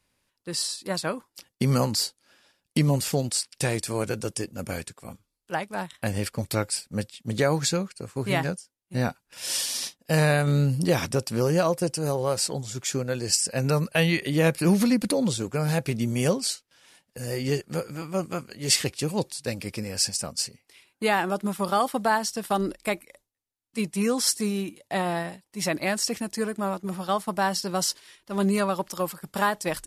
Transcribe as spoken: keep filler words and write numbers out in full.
Dus ja, zo. Iemand, iemand vond tijd worden dat dit naar buiten kwam. Blijkbaar. En heeft contact met, met jou gezocht? Of hoe ging ja. dat? Ja. Um, ja, dat wil je altijd wel als onderzoeksjournalist. En, dan, en je, je hebt, hoe verliep het onderzoek? Dan heb je die mails. Uh, je, w, w, w, je schrikt je rot, denk ik, in eerste instantie. Ja, en wat me vooral verbaasde van... Kijk, die deals die, uh, die zijn ernstig natuurlijk. Maar wat me vooral verbaasde was de manier waarop er over gepraat werd